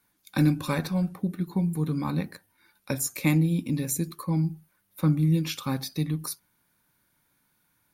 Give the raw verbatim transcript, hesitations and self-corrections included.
Einem breiteren Publikum wurde Malek als Kenny in der Sitcom "Familienstreit de Luxe"